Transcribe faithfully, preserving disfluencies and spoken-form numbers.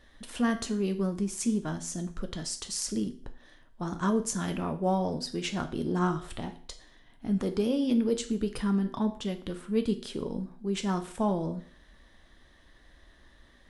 Flattery will deceive us and put us to sleep, while outside our walls we shall be laughed at, and the day in which we become an object of ridicule we shall fall.